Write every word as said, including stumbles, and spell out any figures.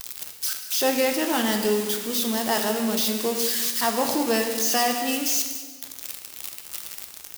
شاگرد راننده اتوبوس اومد عقب ماشین گفت هوا خوبه؟ سرد نیست؟